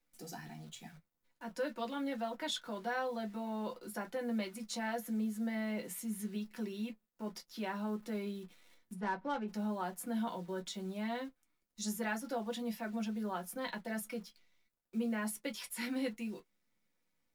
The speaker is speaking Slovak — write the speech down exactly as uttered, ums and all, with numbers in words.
do zahraničia. A to je podľa mňa veľká škoda, lebo za ten medzičas my sme si zvykli pod ťahou tej záplavy toho lacného oblečenia, že zrazu to oblečenie fakt môže byť lacné a teraz keď my naspäť chceme tých